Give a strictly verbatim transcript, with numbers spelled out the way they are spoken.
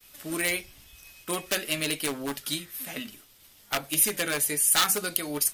पूरे total MLA के vote की वैल्यू। अब इसी तरह से सांसदों के वोट्स